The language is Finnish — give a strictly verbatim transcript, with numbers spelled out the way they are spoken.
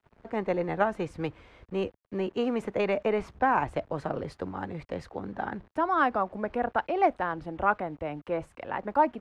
rakenteellinen rasismi, niin, niin ihmiset ei edes pääse osallistumaan yhteiskuntaan. Samaan aikaan, kun me kerta eletään sen rakenteen keskellä, että me kaikki